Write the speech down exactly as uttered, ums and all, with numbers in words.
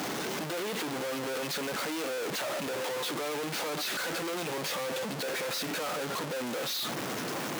David gewann während seiner Karriere Etappen der Portugal-Rundfahrt, Katalonien-Rundfahrt und der Clásica Alcobendas.